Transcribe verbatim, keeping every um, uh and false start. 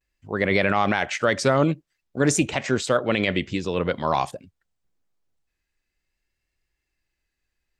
We're going to get an odd-match strike zone. We're going to see catchers start winning M V Ps a little bit more often.